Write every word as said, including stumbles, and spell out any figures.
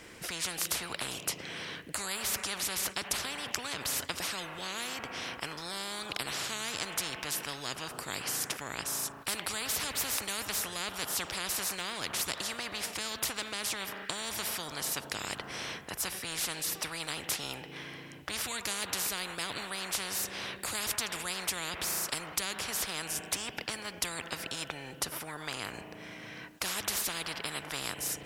Ephesians two eight. Grace gives us a tiny glimpse of how wide and long and high and deep is the love of Christ for us. And grace helps us know this love that surpasses knowledge, that you may be filled to the measure of all the fullness of God. That's Ephesians three nineteen. Before God designed mountain ranges, crafted raindrops, and dug his hands deep in the dirt of Eden to form man, God decided in advance